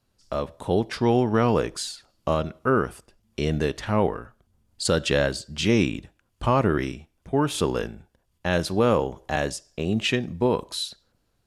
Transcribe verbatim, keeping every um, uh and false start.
of cultural relics unearthed in the tower, such as jade, pottery, porcelain, as well as ancient books,